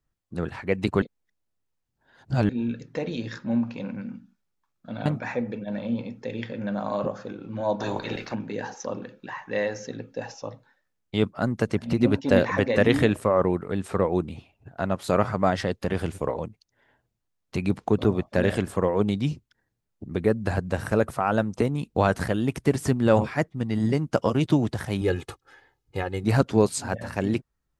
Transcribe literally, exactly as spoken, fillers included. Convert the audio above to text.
والحاجات دي كلها. هل ال- التاريخ ممكن. أنا انت بحب إن أنا إيه التاريخ، إن أنا أقرأ في الماضي وإيه اللي كان بيحصل، الأحداث اللي بتحصل. يبقى انت يعني تبتدي بالت... ممكن الحاجة بالتاريخ دي. الفرعون الفرعوني. انا بصراحة بعشق التاريخ الفرعوني. تجيب كتب آه التاريخ لا. الفرعوني دي، بجد هتدخلك في عالم تاني، وهتخليك ترسم لوحات من اللي انت قريته وتخيلته. يعني دي هتوص ده أكيد. هتخليك